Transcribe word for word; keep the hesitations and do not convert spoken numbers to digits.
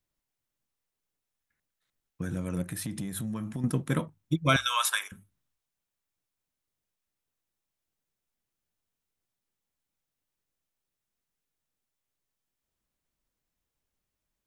Pues la verdad que sí, tienes un buen punto, pero igual no vas a ir.